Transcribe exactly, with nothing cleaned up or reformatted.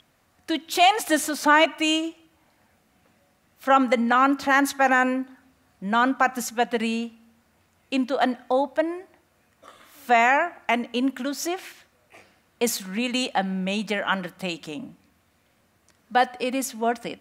to change the society from the non-transparent, non-participatory into an open, fair, and inclusive is really a major undertaking. But it is worth it.